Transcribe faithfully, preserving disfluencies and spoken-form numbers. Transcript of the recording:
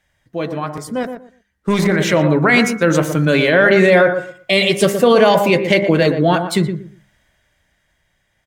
boy, Devontae Smith, who's going to show him the reins. There's a familiarity there. And it's a Philadelphia pick where they want to